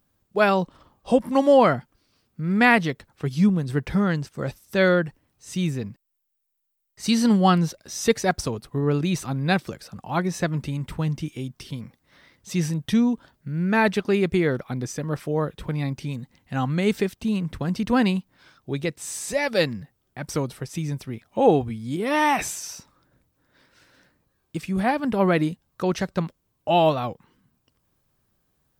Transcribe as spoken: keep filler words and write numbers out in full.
Well, hope no more. Magic for Humans returns for a third season. Season one's six episodes were released on Netflix on August seventeenth, twenty eighteen. Season two magically appeared on December fourth, twenty nineteen. And on May fifteenth, twenty twenty, we get seven episodes for Season three. Oh, yes! If you haven't already, go check them all out.